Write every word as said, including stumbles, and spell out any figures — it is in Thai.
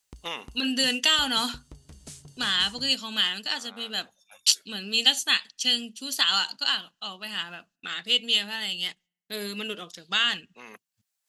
มันเดือนเก้าเนาะหมาปกติของหมามันก็อาจจะเป็นแบบเหมือนมีลักษณะเชิงชู้สาวอ่ะก็อาจออกไปหาแบบหมาเพศเมียอะไรอย่างเงี้ยเออมันหลุดออกจากบ้าน